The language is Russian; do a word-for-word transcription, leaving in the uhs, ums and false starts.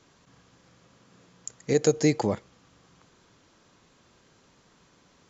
это тыква